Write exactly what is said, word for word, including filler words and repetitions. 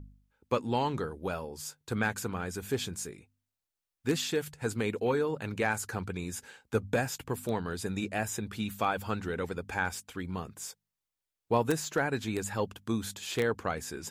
but longer wells to maximize efficiency. This shift has made oil and gas companies the best performers in the S and P five hundred over the past three months. While this strategy has helped boost share prices,